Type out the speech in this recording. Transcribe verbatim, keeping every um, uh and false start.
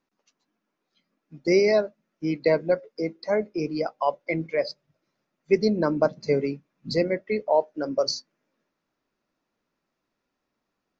There he developed a third area of interest within number theory: geometry of numbers.